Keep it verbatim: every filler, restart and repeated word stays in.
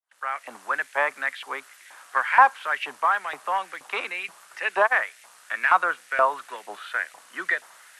route in Winnipeg next week. Perhaps I should buy my thong bikini today. And now there's Bell's Global Sale. You get